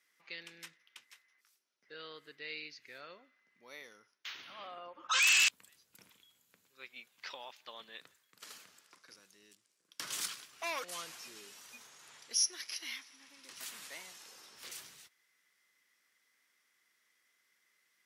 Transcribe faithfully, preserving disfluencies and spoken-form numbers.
Fucking Bill the days go. Where? Hello. Looks like you coughed on it. Cause I did. Oh, I want to. It's not gonna happen. I'm gonna get fucking banned.